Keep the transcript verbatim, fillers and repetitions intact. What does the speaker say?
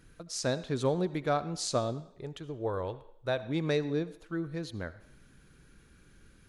God sent his only begotten Son into the world that we may live through his merit.